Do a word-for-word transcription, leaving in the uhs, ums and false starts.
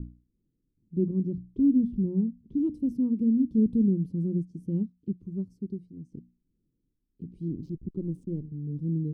de grandir tout doucement, toujours de façon organique et autonome, sans investisseur, et de pouvoir s'autofinancer. Et puis, j'ai pu commencer à me rémunérer